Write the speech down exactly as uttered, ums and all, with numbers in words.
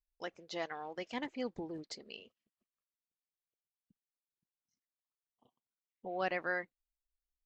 like in general, they kind of feel blue to me. Whatever